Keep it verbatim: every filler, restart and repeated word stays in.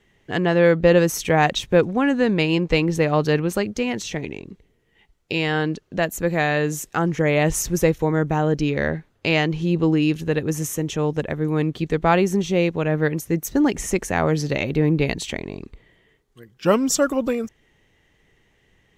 another bit of a stretch, but one of the main things they all did was like dance training. And that's because Andreas was a former balladeer and he believed that it was essential that everyone keep their bodies in shape, whatever. And so they'd spend like six hours a day doing dance training. Like drum circle dance?